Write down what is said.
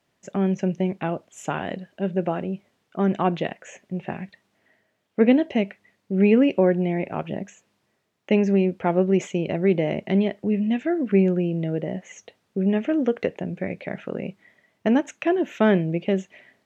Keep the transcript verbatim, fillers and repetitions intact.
on something outside of the body, on objects, in fact. We're going to pick really ordinary objects, things we probably see every day, and yet we've never really noticed. We've never looked at them very carefully. And that's kind of fun because